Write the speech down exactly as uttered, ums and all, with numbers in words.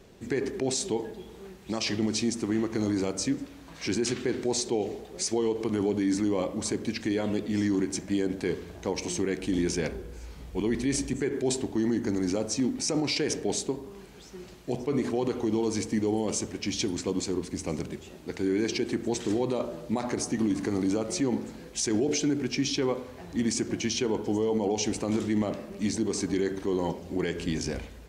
pet posto naših domaćinstava ima kanalizaciju, šezdeset pet posto svoje otpadne vode izliva u septičke jame ili u recipijente kao što su reke ili jezera. Od ovih trideset pet posto koji imaju kanalizaciju, samo šest posto otpadnih voda koje dolaze iz tih domova se prečišćava u skladu sa evropskim standardima. Dakle, devedeset četiri posto voda, makar stiglo i kanalizacijom, se uopšte ne prečišćava ili se prečišćava po veoma lošim standardima i izliva se direktno u reke i jezera.